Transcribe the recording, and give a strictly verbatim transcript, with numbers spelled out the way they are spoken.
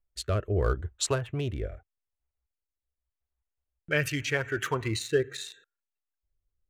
dot org slash media. Matthew chapter twenty-six.